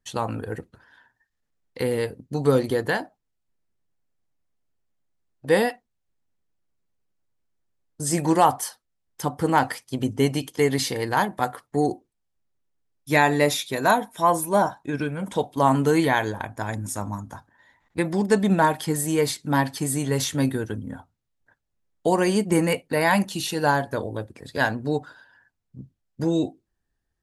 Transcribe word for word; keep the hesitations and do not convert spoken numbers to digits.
hoşlanmıyorum. E, bu bölgede ve zigurat, tapınak gibi dedikleri şeyler, bak bu yerleşkeler fazla ürünün toplandığı yerlerde aynı zamanda. Ve burada bir merkeziye, merkezileşme görünüyor. Orayı denetleyen kişiler de olabilir. Yani bu bu